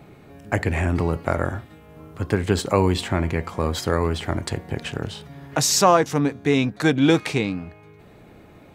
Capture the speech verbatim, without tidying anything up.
I could handle it better. But they're just always trying to get close. They're always trying to take pictures. Aside from it being good looking,